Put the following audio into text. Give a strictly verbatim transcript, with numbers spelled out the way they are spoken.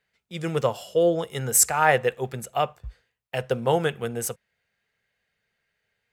even with a hole in the sky that opens up at the moment when this